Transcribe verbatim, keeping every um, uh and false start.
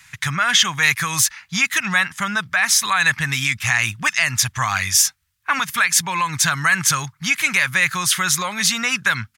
Commercial vehicles you can rent from the best lineup in the U K with Enterprise. And with flexible long-term rental, you can get vehicles for as long as you need them,